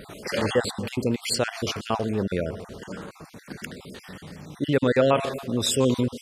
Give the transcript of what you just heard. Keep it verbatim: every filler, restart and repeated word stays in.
em esta quinta aniversário da Jornada Ilha Maior. Ilha Maior, no sonho